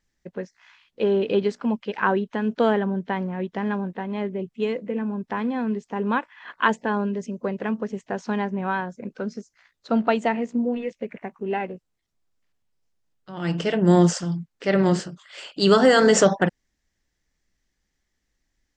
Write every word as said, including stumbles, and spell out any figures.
pues eh, ellos como que habitan toda la montaña, habitan la montaña desde el pie de la montaña donde está el mar hasta donde se encuentran pues estas zonas nevadas. Entonces son paisajes muy espectaculares. Ay, qué hermoso, qué hermoso. ¿Y vos de dónde sos?